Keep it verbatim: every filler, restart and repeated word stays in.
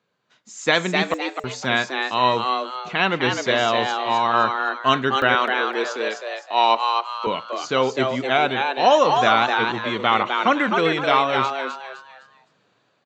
seventy-five percent of cannabis sales are underground illicit off book. So if you added all of that, it would be about one hundred billion dollars.